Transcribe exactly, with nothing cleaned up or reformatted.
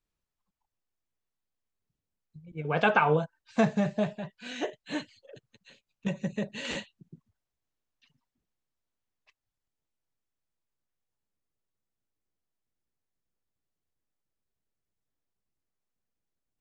Cái gì quả táo tàu á?